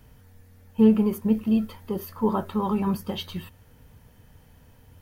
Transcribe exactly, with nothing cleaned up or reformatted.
Hilgen ist Mitglied des Kuratoriums der Stiftung.